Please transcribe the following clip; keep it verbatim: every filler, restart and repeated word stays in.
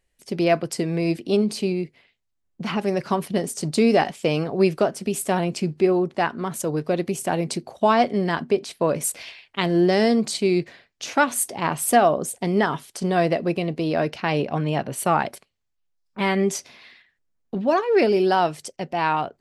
to be able to move into having the confidence to do that thing, we've got to be starting to build that muscle. We've got to be starting to quieten that bitch voice and learn to trust ourselves enough to know that we're going to be okay on the other side. And what I really loved about